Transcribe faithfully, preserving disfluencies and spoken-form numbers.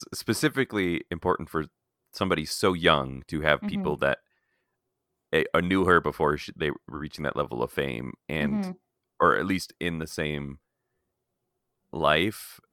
specifically important for somebody so young to have mm-hmm. people that uh, knew her before she, they were reaching that level of fame, and mm-hmm. or at least in the same life.